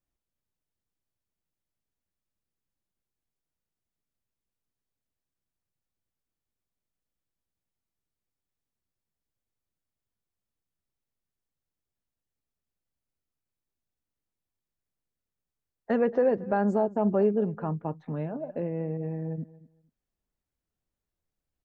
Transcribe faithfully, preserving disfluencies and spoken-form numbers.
Evet, evet, ben zaten bayılırım kamp atmaya. Ee,